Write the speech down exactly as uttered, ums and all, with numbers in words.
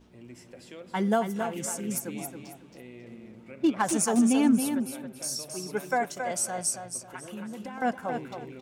I love how he sees the world. He has his own names, for instance. We refer to this as cracking the Dara code.